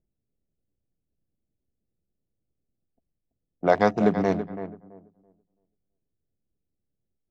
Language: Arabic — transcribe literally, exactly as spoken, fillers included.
الأكلات اللبناني.